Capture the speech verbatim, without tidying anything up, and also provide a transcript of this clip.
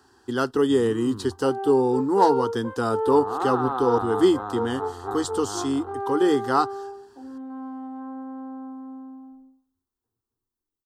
L'altro ieri c'è stato un nuovo attentato che ha avuto due vittime. Questo si collega